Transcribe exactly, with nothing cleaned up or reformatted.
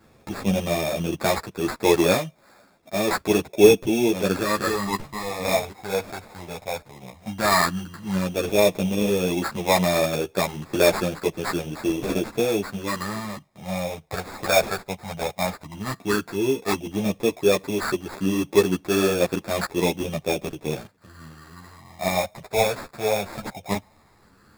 писане на американската история, а, според което държавата... Да, държавата не е основана там хиляда седемстотин седемдесет и шеста, е основана през хиляда шестстотин и деветнадесета година, което е годината, която са дошли първите африкански роби на тази територия. Тоест, всичко, което